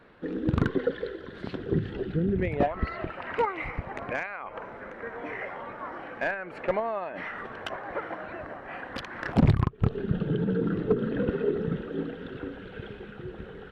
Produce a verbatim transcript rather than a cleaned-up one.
When to me, Ems. Now. Ems, come on.